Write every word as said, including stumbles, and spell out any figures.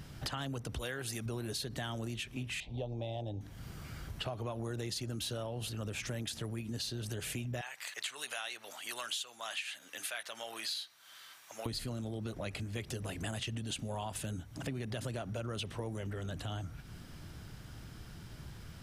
time with the players, the ability to sit down with each each young man and talk about where they see themselves, you know, their strengths, their weaknesses, their feedback. It's really valuable. You learn so much. In fact, I'm always I'm always feeling a little bit like convicted, like, man, I should do this more often. I think we definitely got better as a program during that time.